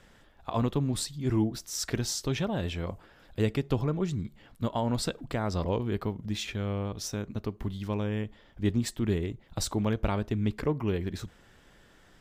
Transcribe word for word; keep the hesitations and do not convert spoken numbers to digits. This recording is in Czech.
A ono to musí růst skrz to želé, že jo? A jak je tohle možný? No a ono se ukázalo, jako když se na to podívali v jedné studii a zkoumali právě ty mikroglie, které jsou